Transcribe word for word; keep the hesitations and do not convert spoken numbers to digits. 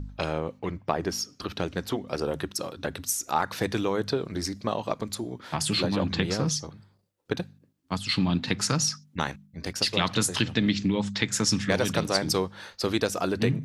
Äh, und beides trifft halt nicht zu. Also da gibt's da gibt's arg fette Leute und die sieht man auch ab und zu. Warst du schon mal in Texas? Mehr. Bitte? Warst du schon mal in Texas? Nein, in Texas. Ich glaube, das trifft nämlich nur auf Texas und Florida. Ja, das kann sein, so, so wie das alle hm. denken.